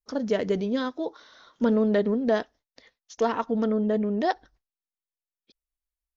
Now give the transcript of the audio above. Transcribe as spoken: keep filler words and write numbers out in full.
kerja. Jadinya aku menunda-nunda. Setelah aku menunda-nunda,